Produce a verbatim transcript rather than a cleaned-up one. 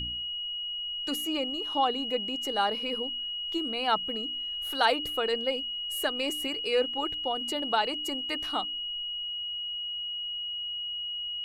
ਤੁਸੀਂ ਇੰਨੀ ਹੌਲੀ ਗੱਡੀ ਚੱਲਾ ਰਹੇ ਹੋ ਕੀ ਮੈਂ ਆਪਣੀ ਫ਼ਲਾਈਟ ਫੜਨ ਲਈ ਸਮੇਂ ਸਿਰ ਏਅਰਪੋਰਟ ਪਹੁੰਚਣ ਬਾਰੇ ਚਿੰਤਤ ਹਾਂ।